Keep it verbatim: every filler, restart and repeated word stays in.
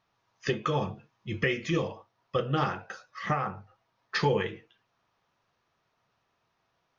Ddigon i beidio bynnag rhan trwy.